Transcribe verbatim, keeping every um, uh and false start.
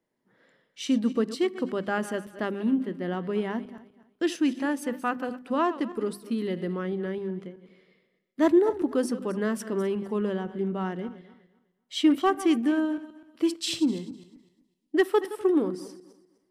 Și după ce căpătase atâta minte de la băiat, își uitase fata toate prostiile de mai înainte, dar n-apucă să pornească mai încolo la plimbare și în față îi dă de cine? De făt frumos,